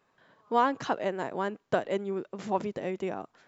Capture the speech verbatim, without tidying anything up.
one cup and like one third and you vomit everything out